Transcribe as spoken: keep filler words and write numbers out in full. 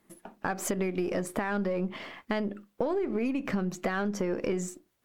absolutely astounding. And all it really comes down to is